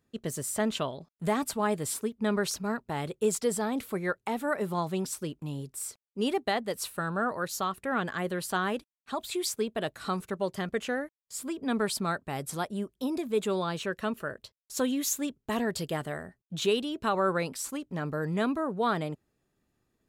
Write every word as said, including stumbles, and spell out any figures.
Sleep is essential. That's why the Sleep Number Smart Bed is designed for your ever-evolving sleep needs. Need a bed that's firmer or softer on either side? Helps you sleep at a comfortable temperature? Sleep Number Smart Beds let you individualize your comfort, so you sleep better together. J D Power ranks Sleep Number number one in